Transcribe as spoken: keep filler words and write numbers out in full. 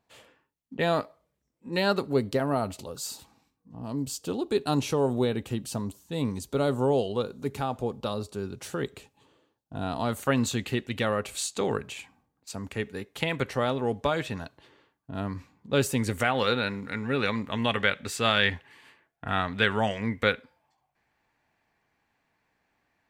Now, now that we're garageless, I'm still a bit unsure of where to keep some things, but overall, the, the carport does do the trick. Uh, I have friends who keep the garage for storage. Some keep their camper trailer or boat in it. Um, those things are valid, and, and really, I'm I'm not about to say um, they're wrong, but